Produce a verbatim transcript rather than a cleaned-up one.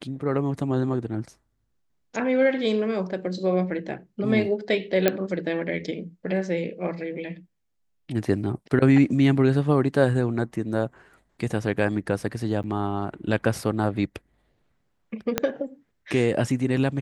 ¿Qué programa me gusta más de McDonald's? A mí Burger King no me gusta por su papa frita. No me Mm, gusta y la papa frita de Burger King. Pero así, horrible. entiendo. Pero mi, mi hamburguesa favorita es de una tienda que está cerca de mi casa que se llama La Casona V I P. Que así tiene la